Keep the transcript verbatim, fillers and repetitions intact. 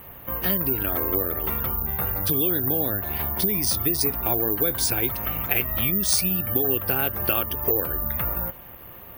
and in our world. To learn more, please visit our website at u c bogota dot org.